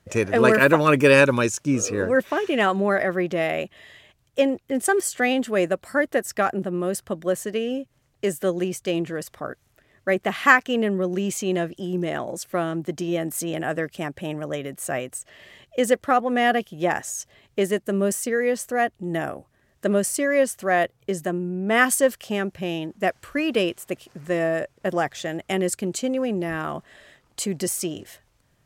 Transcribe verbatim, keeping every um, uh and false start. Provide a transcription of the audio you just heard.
Like, I don't fi- want to get ahead of my skis here. We're finding out more every day. In in some strange way, the part that's gotten the most publicity is the least dangerous part, right? The hacking and releasing of emails from the D N C and other campaign-related sites. Is it problematic? Yes. Is it the most serious threat? No. The most serious threat is the massive campaign that predates the the election and is continuing now to deceive.